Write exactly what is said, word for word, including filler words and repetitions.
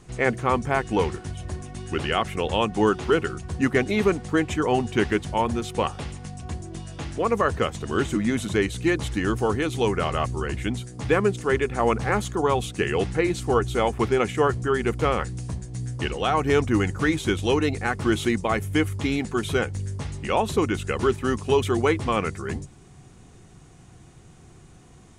and compact loaders. With the optional onboard printer, you can even print your own tickets on the spot. One of our customers who uses a skid steer for his loadout operations demonstrated how an Ascarel scale pays for itself within a short period of time. It allowed him to increase his loading accuracy by fifteen percent. He also discovered through closer weight monitoring